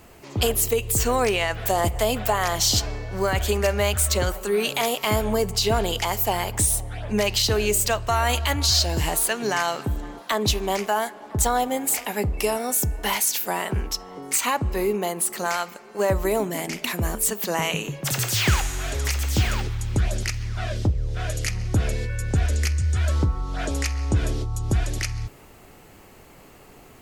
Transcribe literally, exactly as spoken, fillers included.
It's Victoria Birthday Bash. Working the mix till three a.m. with Johnny F X. Make sure you stop by and show her some love. And remember, diamonds are a girl's best friend. Taboo Men's Club, where real men come out to play.